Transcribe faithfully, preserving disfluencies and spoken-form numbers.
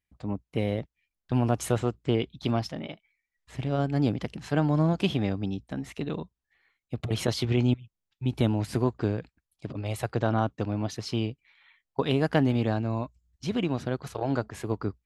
と思って、友達誘って行きましたね。それは何を見たっけな、それはもののけ姫を見に行ったんですけど、やっぱり久しぶりに見見てもすごく、やっぱ名作だなって思いましたし、こう映画館で見るあの、ジブリもそれこそ音楽すごく